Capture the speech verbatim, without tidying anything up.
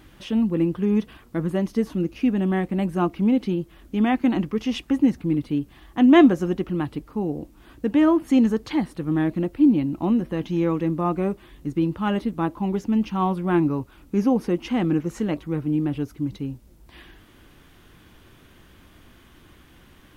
The session will include representatives from the Cuban American exile community, the American and British business community, and members of the diplomatic corps. The bill, seen as a test of American opinion on the thirty-year-old embargo, is being piloted by Congressman Charles Rangel, who is also chairman of the Select Revenue Measures Committee.